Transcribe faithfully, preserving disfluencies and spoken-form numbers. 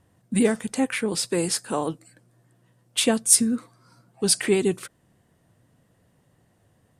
The architectural space called "chiatsu" was created from